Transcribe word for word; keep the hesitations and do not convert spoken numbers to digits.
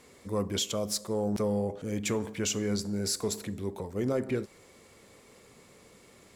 Górę Bieszczacką to ciąg pieszojezdny z Kostki Brukowej. Najpierw